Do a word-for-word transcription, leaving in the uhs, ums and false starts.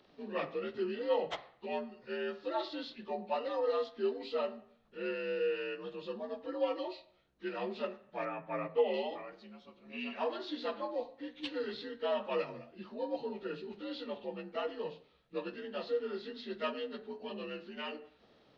un rato en este video con eh, frases y con palabras que usan eh, nuestros hermanos peruanos, que la usan para, para todo, a ver si nosotros y a ver si sacamos qué quiere decir cada palabra. Y jugamos con ustedes. Ustedes en los comentarios lo que tienen que hacer es decir si está bien después cuando en el final